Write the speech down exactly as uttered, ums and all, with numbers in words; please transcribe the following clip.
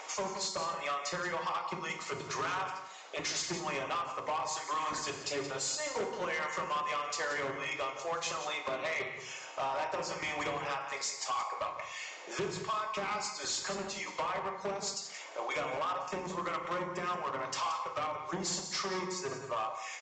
focused on the Ontario Hockey League for the draft. Interestingly enough, the Boston Bruins didn't take a single player from the Ontario League, unfortunately, but hey, uh, that doesn't mean we don't have things to talk about. This podcast is coming to you by request, and we got a lot of things we're going to break down. We're going to talk about recent trades that have uh,